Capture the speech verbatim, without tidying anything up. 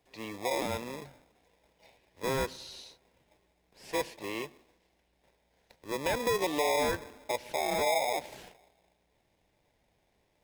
fifty-one, verse fifty. Remember the Lord afar off,